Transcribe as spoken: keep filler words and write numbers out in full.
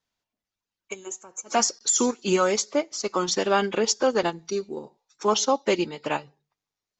En las fachadas sur y oeste se conservan restos del antiguo foso perimetral.